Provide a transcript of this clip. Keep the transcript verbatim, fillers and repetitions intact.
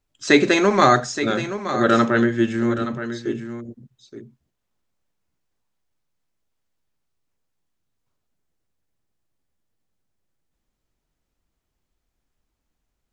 Sei que tem no Max, sei que né? tem no Max. Agora na Prime Video, agora na Prime sei. Video, sei.